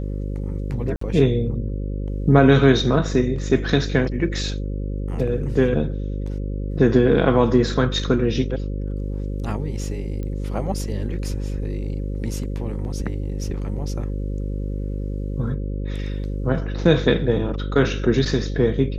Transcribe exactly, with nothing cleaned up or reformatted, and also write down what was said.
pour les poches. Et malheureusement, c'est, c'est presque un luxe euh, de, de, de avoir des soins psychologiques. Ah oui, c'est vraiment c'est un luxe. C'est... Ici, pour le moment, c'est, c'est vraiment ça. Oui, ouais, tout à fait. Mais en tout cas, je peux juste espérer que